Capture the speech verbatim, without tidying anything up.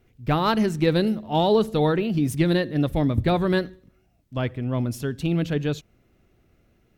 God has given all authority. He's given it in the form of government, like in Romans thirteen, which I just